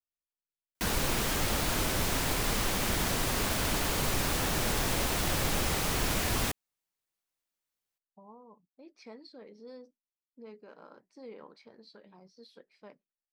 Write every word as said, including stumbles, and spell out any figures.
哦，诶，潜水是那个自由潜水还是水肺？